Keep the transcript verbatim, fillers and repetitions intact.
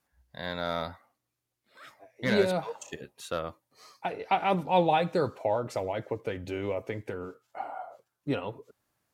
and uh, you know, yeah. it's bullshit. So I, I I like their parks. I like what they do. I think they're, you know,